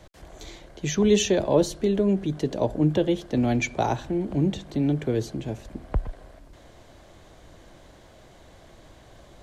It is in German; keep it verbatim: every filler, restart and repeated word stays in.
Die schulische Ausbildung bietet auch Unterricht der neuen Sprachen und den Naturwissenschaften.